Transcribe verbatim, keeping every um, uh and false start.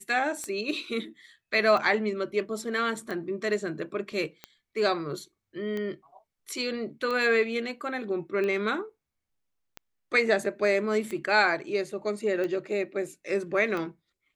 Está, sí, pero al mismo tiempo suena bastante interesante porque, digamos, mm, si un- tu bebé viene con algún problema, pues ya se puede modificar y eso considero yo que pues es bueno.